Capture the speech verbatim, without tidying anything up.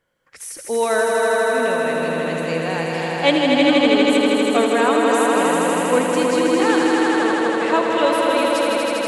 Or, you know what I mean when I say that, any news around the scandal, or did you not? How close were you to